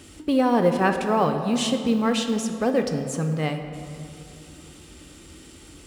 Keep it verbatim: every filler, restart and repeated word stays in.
It'd be odd if, after all, you should be Marchioness of Brotherton some day.